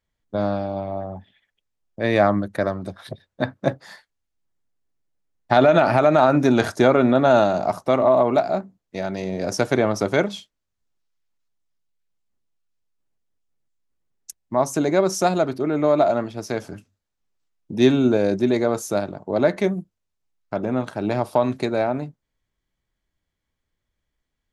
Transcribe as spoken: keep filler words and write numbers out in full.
ده ايه يا عم الكلام ده؟ هل انا هل انا عندي الاختيار ان انا اختار اه او لا، يعني اسافر يا ما اسافرش؟ ما اصل الاجابه السهله بتقول اللي هو لا انا مش هسافر. دي ال... دي الاجابه السهله، ولكن خلينا نخليها فن كده يعني.